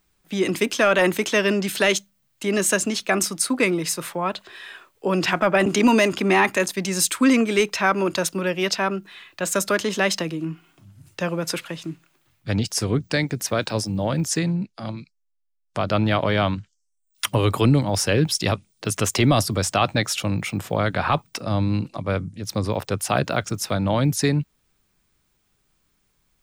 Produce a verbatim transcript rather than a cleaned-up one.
wie Entwickler oder Entwicklerinnen, die vielleicht, denen ist das nicht ganz so zugänglich sofort. Und habe aber in dem Moment gemerkt, als wir dieses Tool hingelegt haben und das moderiert haben, dass das deutlich leichter ging, darüber zu sprechen. Wenn ich zurückdenke, zwanzig neunzehn ähm, war dann ja euer, eure Gründung auch selbst. Ihr habt, das, das Thema hast du bei Startnext schon, schon vorher gehabt, ähm, aber jetzt mal so auf der Zeitachse zwanzig neunzehn.